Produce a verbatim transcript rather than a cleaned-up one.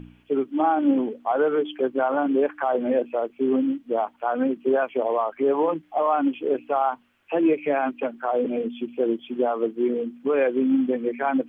تركمان وعربش كزعلان ليخ قائمة أساسيون يا قائمة سياسة عراقيون أوانش إسا هل كان قائمة شيء سريع جابزين ويبين دنيا كانت